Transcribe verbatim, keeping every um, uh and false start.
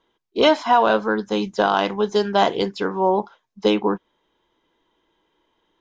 If, however, they died within that interval, they were